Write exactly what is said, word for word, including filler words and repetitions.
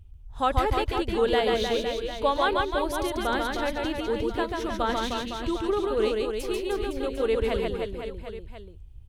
হঠাৎ একটি গোলা এসে কমান্ড পোস্টের বাঁশঝাড়টির অধিকাংশ বাঁশই টুকরো করে ছিন্ন ভিন্ন করে ফেলে।